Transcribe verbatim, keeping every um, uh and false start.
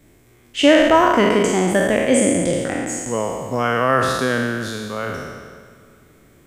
Shirobaka contends that there isn't a difference. Well, by our standards and by